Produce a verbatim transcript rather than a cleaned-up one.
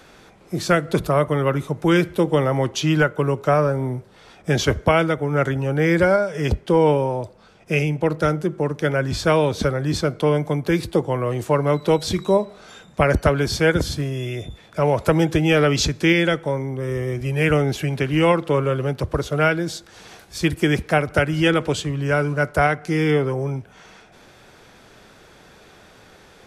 Exacto, estaba con el barbijo puesto, con la mochila colocada en, en su espalda, con una riñonera. Esto es importante porque analizado, se analiza todo en contexto con los informes autópsicos para establecer si, digamos, también tenía la billetera con eh, dinero en su interior, todos los elementos personales, es decir, que descartaría la posibilidad de un ataque o de un